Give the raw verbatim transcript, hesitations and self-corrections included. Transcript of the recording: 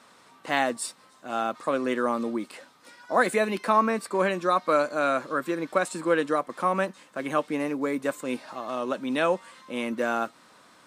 pads uh, probably later on in the week. Alright, if you have any comments, go ahead and drop a, uh, or if you have any questions, go ahead and drop a comment. If I can help you in any way, definitely uh, let me know. And uh,